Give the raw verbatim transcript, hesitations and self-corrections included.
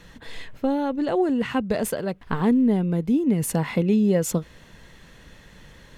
فبالأول حابة أسألك عن مدينة ساحلية صغيرة